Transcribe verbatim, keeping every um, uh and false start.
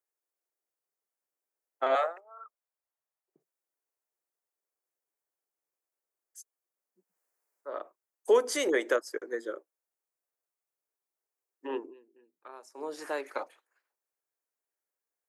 Ah,あ、高知にはいたんすよね、じゃあ。うんうんうん。ああ、その時代か。